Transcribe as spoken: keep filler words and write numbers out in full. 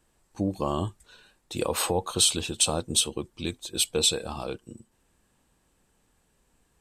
Bura, die auf vorchristliche Zeiten zurückblickt, ist besser erhalten.